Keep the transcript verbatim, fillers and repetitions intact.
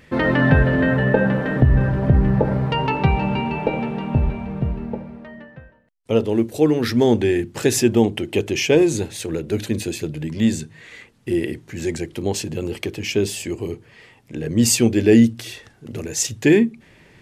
Voilà, dans le prolongement des précédentes catéchèses sur la doctrine sociale de l'Église, et plus exactement ces dernières catéchèses sur la mission des laïcs dans la cité,